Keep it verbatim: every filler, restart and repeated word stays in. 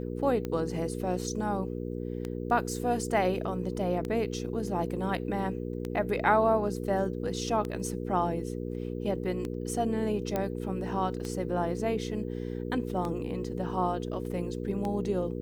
for it was his first snow. Buck's first day on the Daya Beach was like a nightmare. Every hour was filled with shock and surprise. He had been suddenly jerked from the heart of civilization and flung into the heart of things primordial.